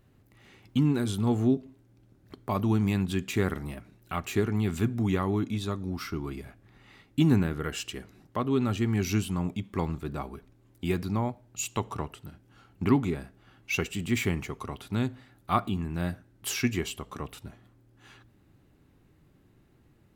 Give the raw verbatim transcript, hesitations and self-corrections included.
Inne znowu padły między ciernie, a ciernie wybujały i zagłuszyły je. Inne wreszcie padły na ziemię żyzną i plon wydały. Jedno stokrotny, drugie sześćdziesięciokrotny, a inne trzydziestokrotny.